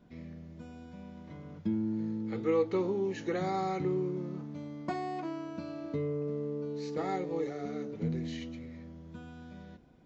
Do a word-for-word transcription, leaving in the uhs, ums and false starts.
A bylo to už k ránu, stál voják na dešti.